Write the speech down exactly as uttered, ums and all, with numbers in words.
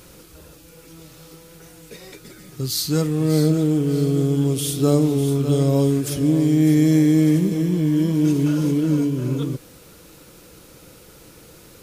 السر المستودع فيه